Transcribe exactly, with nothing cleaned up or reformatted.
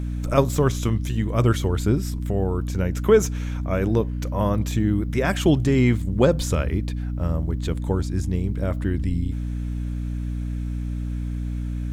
outsourced some few other sources for tonight's quiz. I looked onto the actual Dave website, um, which of course is named after the